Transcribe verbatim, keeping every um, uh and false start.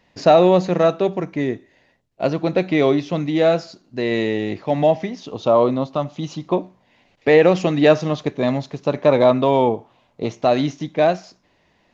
Pensado hace rato porque haz de cuenta que hoy son días de home office, o sea, hoy no es tan físico, pero son días en los que tenemos que estar cargando estadísticas